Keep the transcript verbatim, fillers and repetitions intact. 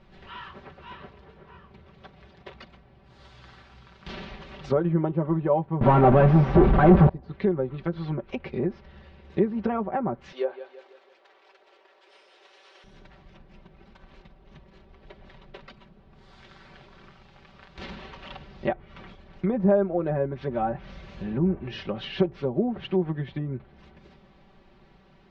Sollte ich mir manchmal wirklich aufbewahren, aber es ist so einfach, sie zu killen, weil ich nicht weiß, was so eine Ecke ist. Wenn ich drei auf einmal ziehe. Ja. Mit Helm, ohne Helm, ist egal. Lundenschloss, Schütze, Rufstufe gestiegen.